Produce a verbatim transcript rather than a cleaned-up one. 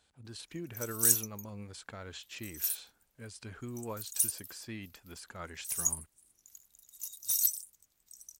A dispute had arisen among the Scottish chiefs as to who was to succeed to the Scottish throne.